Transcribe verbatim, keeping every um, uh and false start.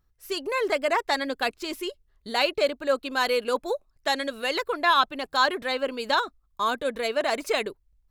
Signal దగ్గర తనను cut చేసి, లైట్ ఎరుపులోకి మారే లోపు తనను వెళ్లకుండా ఆపిన కారు డ్రైవర్ మీద ఆటో డ్రైవర్ అరిచాడు.